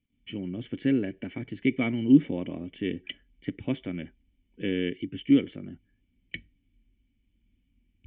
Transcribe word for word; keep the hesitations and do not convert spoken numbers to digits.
også fortælle, at der faktisk ikke var nogen udfordrere til, til posterne øh, i bestyrelserne.